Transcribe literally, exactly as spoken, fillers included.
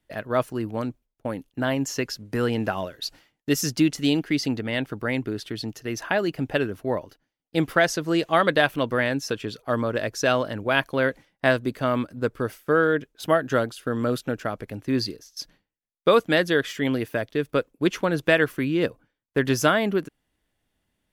at roughly one point nine six billion dollars. This is due to the increasing demand for brain boosters in today's highly competitive world. Impressively, armodafinil brands such as Armoda X L and Wacalert have become the preferred smart drugs for most nootropic enthusiasts. Both meds are extremely effective, but which one is better for you? They're designed with